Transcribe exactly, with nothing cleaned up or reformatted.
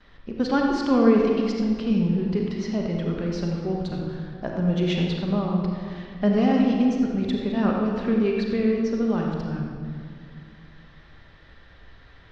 It was like the story of the Eastern king who dipped his head into a basin of water at the magician's command, and ere he instantly took it out, went through the experience of a lifetime.